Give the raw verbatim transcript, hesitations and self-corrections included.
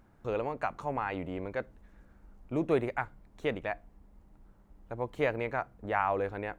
เผลอแล้วมันกลับเข้ามาอยู่ดีมันก็รู้ตัวดีอ่ะเครียดอีกแล้วแล้วพอเครียดนี้ก็ยาวเลยคราวนี้